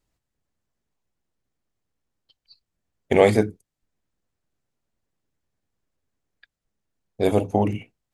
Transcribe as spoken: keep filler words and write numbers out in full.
يونايتد. ليفربول.